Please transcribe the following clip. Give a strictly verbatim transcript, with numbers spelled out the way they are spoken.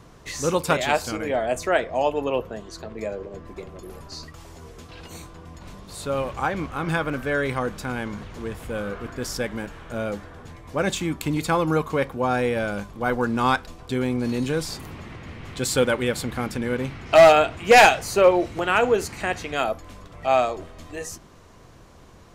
Little touches, they absolutely Tony. are. That's right. All the little things come together to make the game what it is. So I'm I'm having a very hard time with uh, with this segment. Uh, why don't you can you tell them real quick why uh, why we're not doing the ninjas, just so that we have some continuity? Uh, yeah. So when I was catching up, uh, this